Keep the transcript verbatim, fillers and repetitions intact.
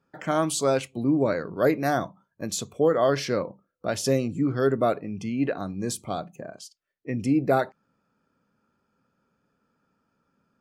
com slash Blue Wire right now and support our show by saying you heard about Indeed on this podcast. Indeed dot com